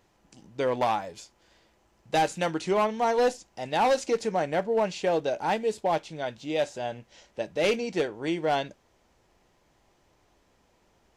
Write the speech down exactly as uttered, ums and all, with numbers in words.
their lives. That's number two on my list. And now let's get to my number one show that I miss watching on G S N that they need to rerun.